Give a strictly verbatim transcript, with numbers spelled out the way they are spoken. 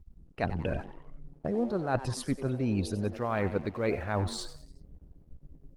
Gander, I want a lad to sweep the leaves in the drive at the great house.